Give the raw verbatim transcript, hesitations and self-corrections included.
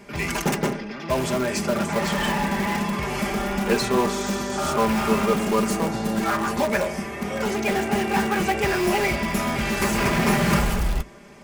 Vamos a necesitar refuerzos. ¿Esos son tus refuerzos? ¡Vamos, cómelos! No sé quién está detrás, pero sé quién los mueve.